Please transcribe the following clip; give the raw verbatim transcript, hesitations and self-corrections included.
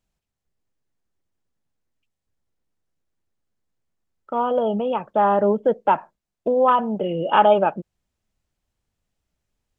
ก็เลยไม่อยากจะรู้สึกแบบอ้วนหรืออะไรแบบนี้